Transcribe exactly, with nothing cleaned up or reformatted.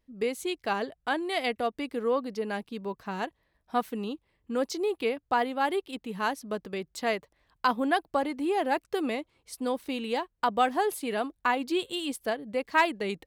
बेसीकाल अन्य एटोपिक रोग जेनाकि बोखार, हँफनी, नोचनी के पारिवारिक इतिहास बतबैत छथि आ हुनक परिधीय रक्तमे इसिनोफिलिया आ बढ़ल सीरम आईजीई स्तर देखाइ दैत